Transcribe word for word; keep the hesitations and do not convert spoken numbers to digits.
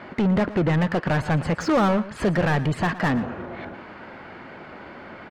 tindak pidana kekerasan seksual segera disahkan.